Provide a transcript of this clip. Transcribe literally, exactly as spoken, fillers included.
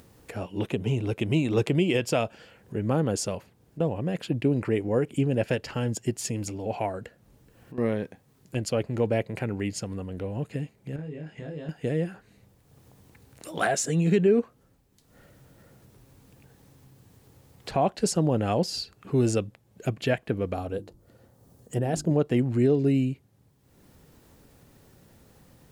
go, look at me, look at me, look at me. It's a uh, remind myself, no, I'm actually doing great work, even if at times it seems a little hard. Right. And so I can go back and kind of read some of them and go, okay, yeah, yeah, yeah, yeah, yeah, yeah. The last thing you could do, talk to someone else who is ob- objective about it and ask them what they really